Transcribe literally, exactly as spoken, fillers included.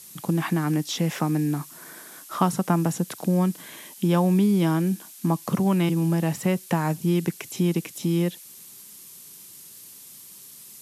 نكون نحن عم نتشافى منها، خاصة بس تكون يوميا مقرونة بممارسات تعذيب كتير كتير